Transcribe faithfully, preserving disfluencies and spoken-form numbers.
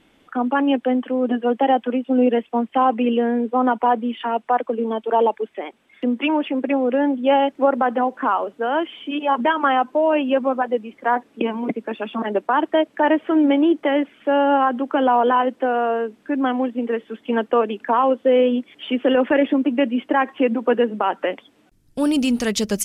campanie pentru dezvoltarea turismului responsabil în zona Padi și a Parcului Natural Apuseni. În primul și în primul rând e vorba de o cauză și abia mai apoi e vorba de distracție, muzică și așa mai departe, care sunt menite să aducă la oaltă cât mai mulți dintre susținătorii cauzei și să le ofere și un pic de distracție după dezbateri. Unii dintre cetățenii